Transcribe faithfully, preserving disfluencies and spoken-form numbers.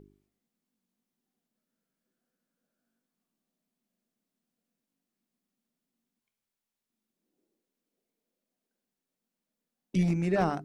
Y mirá,